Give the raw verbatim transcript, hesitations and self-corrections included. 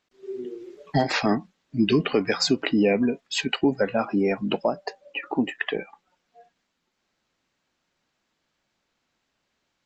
Enfin, d'autres berceaux pliables se trouvent à l'arrière droite du conducteur.